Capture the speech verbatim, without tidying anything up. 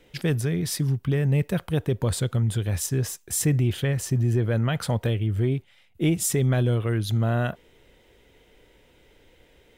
Je vais dire, s'il vous plaît, n'interprétez pas ça comme du racisme. C'est des faits, c'est des événements qui sont arrivés et c'est malheureusement